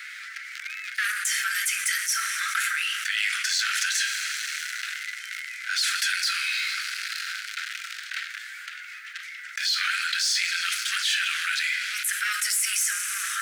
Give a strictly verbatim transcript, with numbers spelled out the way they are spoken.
And for letting Tenzo walk free. You deserved it. As for Tenzo, this island has seen enough bloodshed already. It's about to see some more.